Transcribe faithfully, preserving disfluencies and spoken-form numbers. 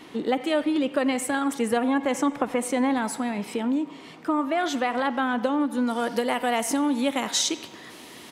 La théorie, les connaissances, les orientations professionnelles en soins infirmiers convergent vers l'abandon d'une, de la relation hiérarchique